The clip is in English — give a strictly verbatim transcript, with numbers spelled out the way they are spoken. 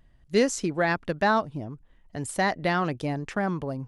This he wrapped about him, and sat down again trembling.